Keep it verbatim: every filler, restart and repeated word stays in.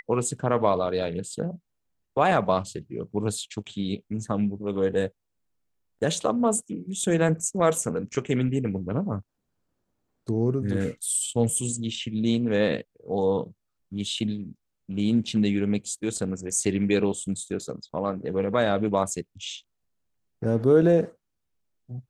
Orası Karabağlar Yaylası. Bayağı bahsediyor. Burası çok iyi. İnsan burada böyle yaşlanmaz gibi bir söylentisi var sanırım. Çok emin değilim bundan ama e, Doğrudur. sonsuz yeşilliğin ve o yeşilliğin içinde yürümek istiyorsanız ve serin bir yer olsun istiyorsanız falan diye böyle bayağı bir bahsetmiş. Ya böyle